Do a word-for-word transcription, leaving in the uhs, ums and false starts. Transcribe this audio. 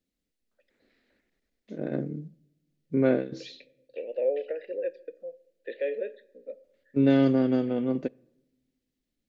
Ahm, mas Tem que montar o carro elétrico, então. Tens carro elétrico? Então. não, não, não, não, não tenho.